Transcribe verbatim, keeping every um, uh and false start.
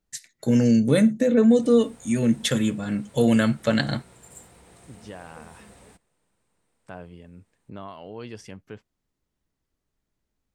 con un buen terremoto y un choripán o una empanada. Ya, está bien. No, uy, yo siempre